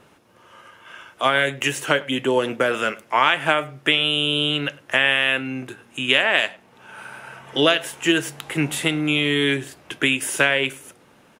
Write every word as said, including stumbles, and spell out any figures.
I just hope you're doing better than I have been, and yeah, let's just continue to be safe